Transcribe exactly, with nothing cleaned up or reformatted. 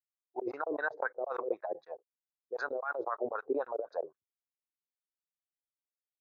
Originalment es tractava d'un habitatge, més endavant es va convertir en magatzem.